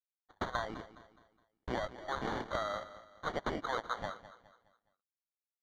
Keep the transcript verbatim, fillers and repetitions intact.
Yeah, uh,